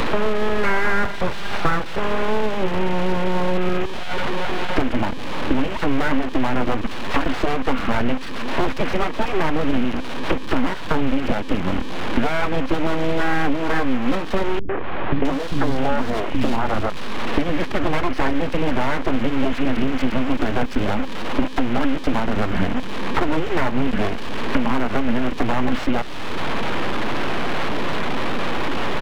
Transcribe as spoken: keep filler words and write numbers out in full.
كنا تصفقون. ये अल्लाह है तुम्हारा रब, हर शय का खालिक, उसके सिवा कोई माबूद नहीं है, तो तुम्हें हम भी जाते हैं। अल्लाह है तुम्हारा रब, यानी जिसने तुम्हारे जानने के लिए रात और दिन जैसी अजीम चीजों को पैदा किया, वो अल्लाह ही तुम्हारा रब है, तो वही माबूद है, तुम्हारा रब है, तमाम